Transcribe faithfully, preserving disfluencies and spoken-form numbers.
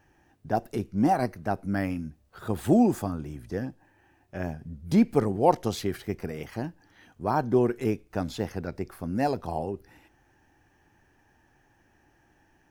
dat ik merk dat mijn gevoel van liefde uh, diepere wortels heeft gekregen, waardoor ik kan zeggen dat ik van Nelke houd.